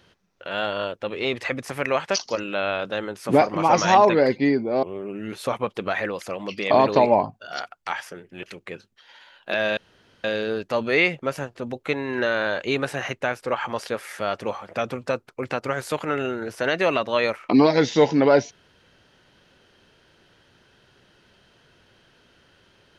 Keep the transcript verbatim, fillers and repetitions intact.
آه طب ايه، بتحب تسافر لوحدك ولا دايما السفر لا، مع مع فاهم اصحابي عيلتك؟ اكيد، اه. الصحبة بتبقى حلوة الصراحة، هما اه بيعملوا ايه طبعا. آه، احسن ليتو كده. آه آه، طب ايه مثلا، طب ممكن آه ايه مثلا حتة عايز تروح مصيف آه، تروح انت قلت قلت هتروح السخنة السنة دي ولا هتغير؟ نروح السخنة بقى.